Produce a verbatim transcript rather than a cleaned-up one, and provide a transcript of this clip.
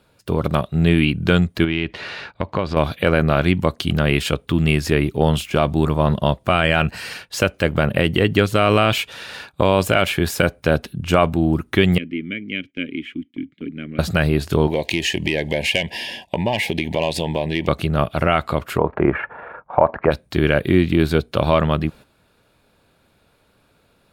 torna női döntőjét. A kazah Elena Rybakina és a tunéziai Ons Jabeur van a pályán. Szettekben egy-egy az állás. Az első szettet Jabeur könnyedén megnyerte, és úgy tűnt, hogy nem lesz nehéz dolga a későbbiekben sem. A másodikban azonban Rybakina rákapcsolt, és hat kettőre ő győzött, a harmadik